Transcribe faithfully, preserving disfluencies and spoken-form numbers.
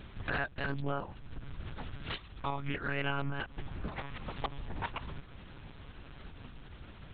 Fat and low. I'll get right on that.